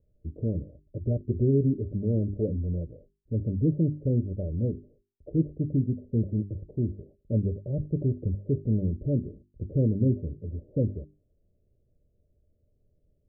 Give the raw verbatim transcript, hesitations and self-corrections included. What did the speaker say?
Recording. Adaptability is more important than ever. When conditions change without notice, quick strategic thinking is crucial, and with obstacles consistently impending, determination is essential.